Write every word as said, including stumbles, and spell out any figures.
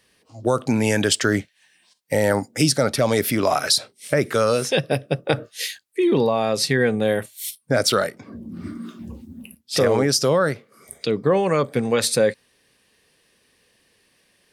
worked in the industry, and he's going to tell me a few lies. Hey, cuz. A few lies here and there. That's right. So, tell me a story. So growing up in West Texas,